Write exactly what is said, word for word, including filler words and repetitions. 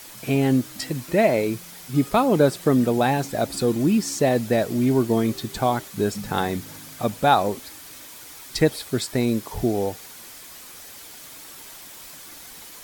And today, if you followed us from the last episode, we said that we were going to talk this time about tips for staying cool